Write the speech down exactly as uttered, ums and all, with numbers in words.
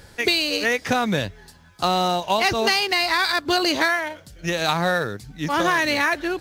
Big. They coming. Uh, also, that's Nene. I, I bully her. Yeah, I heard. You well, honey, me. I do